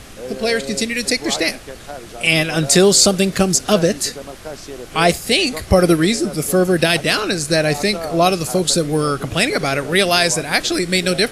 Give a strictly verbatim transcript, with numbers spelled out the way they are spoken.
the players continue to take their stand. And until something comes of it, I think part of the reason the fervor died down is that I think a lot of the folks that were complaining about it realized that actually it made no difference.